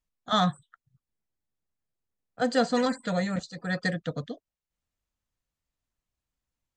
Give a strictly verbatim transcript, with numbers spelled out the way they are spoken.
ああ、じゃあその人が用意してくれてるってこと？